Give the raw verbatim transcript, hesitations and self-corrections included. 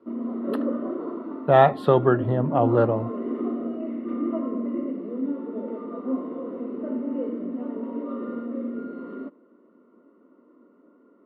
That sobered him a little.